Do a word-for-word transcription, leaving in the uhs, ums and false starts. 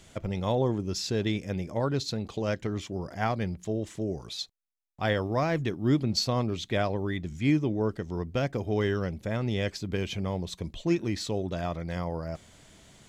happening all over the city, and the artists and collectors were out in full force. I arrived at Reuben Saunders Gallery to view the work of Rebecca Hoyer and found the exhibition almost completely sold out an hour after.